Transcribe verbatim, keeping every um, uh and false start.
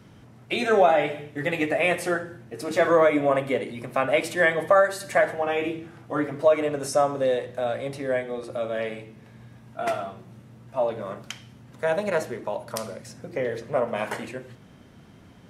Either way, you're going to get the answer. It's whichever way you want to get it. You can find the exterior angle first, subtract from one eighty, or you can plug it into the sum of the uh, interior angles of a um, polygon. Okay, I think it has to be convex. Who cares? I'm not a math teacher.